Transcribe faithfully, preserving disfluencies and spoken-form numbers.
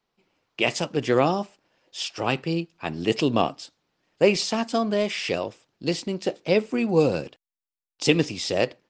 Get Up the Giraffe, Stripey, and Little Mutt. They sat on their shelf listening to every word. Timothy said,